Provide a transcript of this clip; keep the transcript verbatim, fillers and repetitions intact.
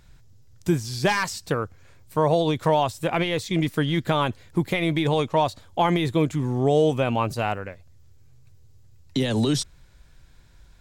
disaster for Holy Cross. I mean, excuse me, for UConn, who can't even beat Holy Cross. Army is going to roll them on Saturday. Yeah, loose.